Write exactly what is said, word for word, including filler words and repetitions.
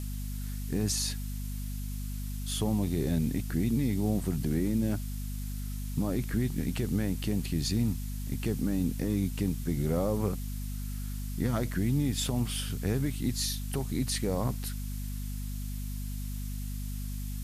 is sommige en ik weet niet, gewoon verdwenen. Maar ik weet niet, ik heb mijn kind gezien. Ik heb mijn eigen kind begraven. Ja, ik weet niet, soms heb ik iets, toch iets gehad.